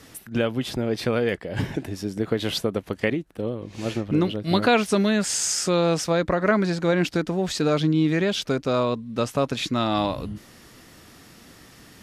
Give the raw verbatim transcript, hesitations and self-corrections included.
для обычного человека. То есть, если ты хочешь что-то покорить, то можно пробежать. Ну, мне кажется, мы с своей программой здесь говорим, что это вовсе даже не Эверест, что это достаточно